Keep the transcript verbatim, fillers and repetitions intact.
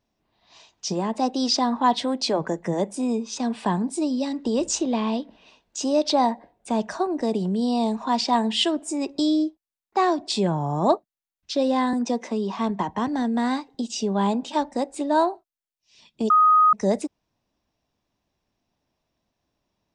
只要在地上画出九个格子，像房子一样叠起来，接着在空格里面画上数字一到九，这样就可以和爸爸妈妈一起玩跳格子咯。与格子